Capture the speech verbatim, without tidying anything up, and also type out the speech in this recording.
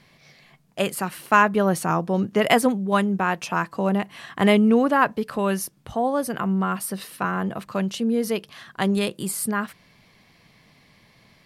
It's a fabulous album. There isn't one bad track on it. And I know that because Paul isn't a massive fan of country music, and yet he's snaffed